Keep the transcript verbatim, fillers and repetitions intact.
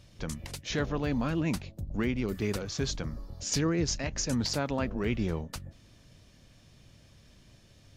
Chevrolet MyLink, radio data system, Sirius X M satellite radio.